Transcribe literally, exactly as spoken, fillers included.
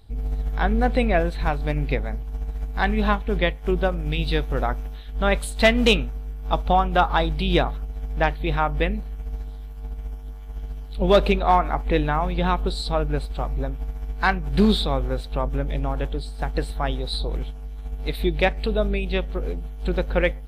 and nothing else has been given, and you have to get to the major product. Now extending upon the idea that we have been working on up till now, you have to solve this problem, and do solve this problem in order to satisfy your soul. If you get to the major pro to the correct